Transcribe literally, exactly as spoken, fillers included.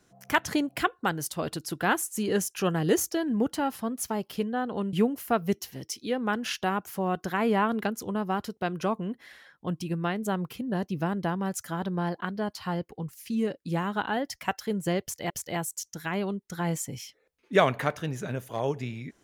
Katrin Kampmann ist heute zu Gast. Sie ist Journalistin, Mutter von zwei Kindern und jung verwitwet. Ihr Mann starb vor drei Jahren ganz unerwartet beim Joggen. Und die gemeinsamen Kinder, die waren damals gerade mal anderthalb und vier Jahre alt. Katrin selbst erst erst dreiunddreißig. Ja, und Katrin ist eine Frau, die